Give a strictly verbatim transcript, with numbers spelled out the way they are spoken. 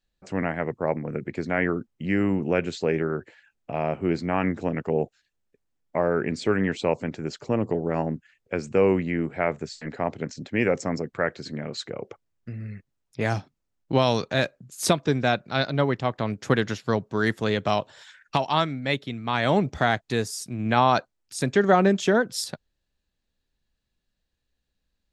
That's when I have a problem with it, because now you're you legislator uh, who is non-clinical are inserting yourself into this clinical realm as though you have the same competence. And to me, that sounds like practicing out of scope. Mm-hmm. Yeah. Well, uh, something that I know we talked on Twitter just real briefly about how I'm making my own practice not centered around insurance.